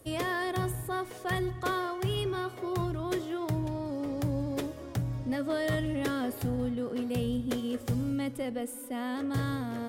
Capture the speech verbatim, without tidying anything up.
يرى الصف القويم خروجه نظر الرسول إليه ثم تبسما